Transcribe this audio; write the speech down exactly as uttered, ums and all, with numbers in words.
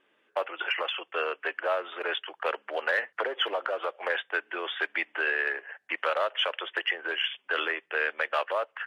patruzeci la sută de gaz, restul cărbune. Prețul la gaz acum este deosebit de piperat, șapte sute cincizeci de lei pe megawatt.